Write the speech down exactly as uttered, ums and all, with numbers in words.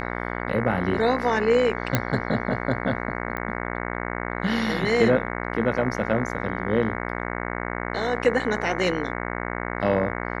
عيب عليك. برافو عليك. تمام. كده كده خمسة خمسة، خلي بالك. اه كده احنا اتعادلنا. اه